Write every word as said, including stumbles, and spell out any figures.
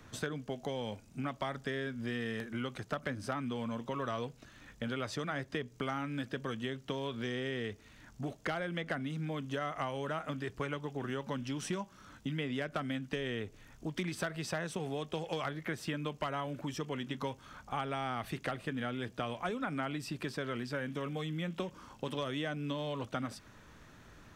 Ser un poco una parte de lo que está pensando Honor Colorado en relación a este plan, este proyecto de buscar el mecanismo ya ahora, después de lo que ocurrió con Yucio, inmediatamente utilizar quizás esos votos o ir creciendo para un juicio político a la fiscal general del Estado. ¿Hay un análisis que se realiza dentro del movimiento o todavía no lo están haciendo?